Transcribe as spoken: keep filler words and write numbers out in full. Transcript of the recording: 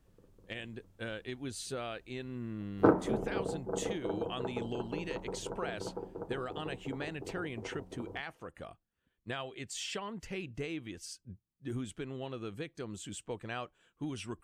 And uh, it was uh, in two thousand two on the Lolita Express. They were on a humanitarian trip to Africa. Now, it's Shantae Davis, who's been one of the victims who's spoken out, who was rec-